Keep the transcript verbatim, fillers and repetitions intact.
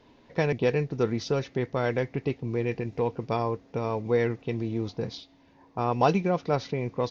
kind of get into the research paper, I'd like to take a minute and talk about uh, where can we use this. Uh, multi-graph clustering across